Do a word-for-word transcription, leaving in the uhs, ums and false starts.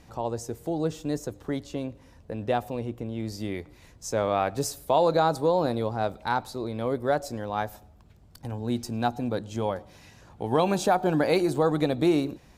call this the foolishness of preaching, then definitely he can use you. So uh, just follow God's will, and you'll have absolutely no regrets in your life, and it will lead to nothing but joy. Well, Romans chapter number eight is where we're going to be.